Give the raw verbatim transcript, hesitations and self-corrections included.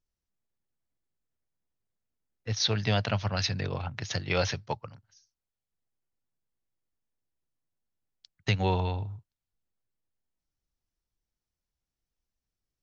Es su última transformación de Gohan que salió hace poco nomás. Tengo,